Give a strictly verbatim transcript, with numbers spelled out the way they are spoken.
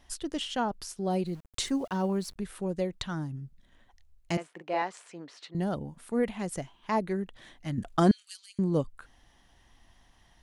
Most of the shops lighted two hours before their time, as the gas seems to know, for it has a haggard and unwilling look.